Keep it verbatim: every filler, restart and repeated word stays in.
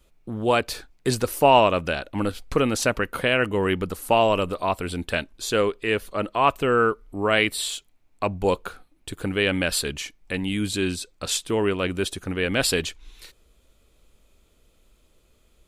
what is the fallout of that? I'm going to put in a separate category, but the fallout of the author's intent. So if an author writes a book to convey a message and uses a story like this to convey a message,